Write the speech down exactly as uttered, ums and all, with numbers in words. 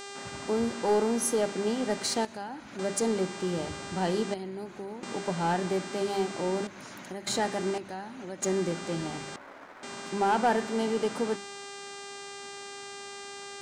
उन और उनसे अपनी रक्षा का वचन लेती है। भाई बहनों को उपहार देते हैं और रक्षा करने का वचन देते हैं। महाभारत में भी देखो